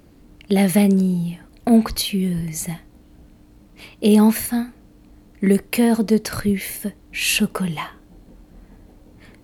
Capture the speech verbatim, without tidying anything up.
la vanille onctueuse, et enfin le cœur de truffe chocolat.